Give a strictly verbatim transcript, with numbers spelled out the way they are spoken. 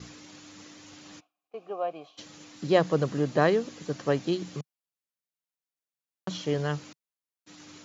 Ты говоришь: я понаблюдаю за твоей машиной.